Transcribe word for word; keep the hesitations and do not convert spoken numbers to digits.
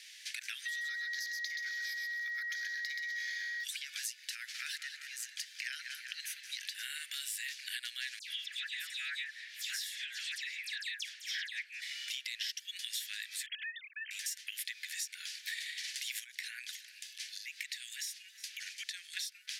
Genauso lange das System über aktuelle Themen. Auch hier bei sieben Tagen Nacht, wir sind gerne und informiert. Aber selten einer Meinung. Auch die Frage, was für Leute hinter der stecken, die den Stromausfall im Süden auf dem Gewissen haben. Die Vulkangruppen, linke Terroristen oder nur Terroristen?